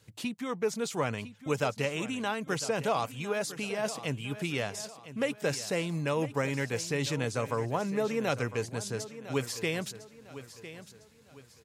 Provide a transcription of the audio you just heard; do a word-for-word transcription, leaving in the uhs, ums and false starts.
Keep your business running with up to eighty-nine percent off U S P S and U P S. Make the same no-brainer decision as over one million other businesses with Stamps.